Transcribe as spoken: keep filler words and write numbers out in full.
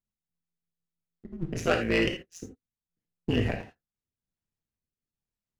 It's like this. Yeah.